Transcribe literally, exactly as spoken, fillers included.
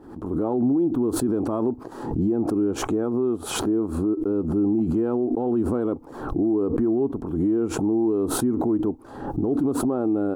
Portugal muito acidentado, e entre as quedas esteve a de Miguel Oliveira, o piloto português no circuito. Na última semana,